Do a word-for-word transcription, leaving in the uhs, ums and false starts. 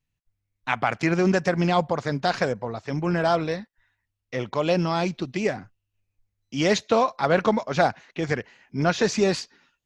a partir de un determinado porcentaje de población vulnerable, el cole no hay tu tía. Y esto, a ver cómo, o sea, quiero decir, no sé si es